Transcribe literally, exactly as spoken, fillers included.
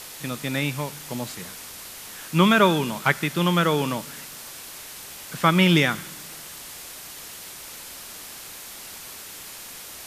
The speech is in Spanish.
si no tiene hijos, como sea. Número uno, actitud número uno. Familia,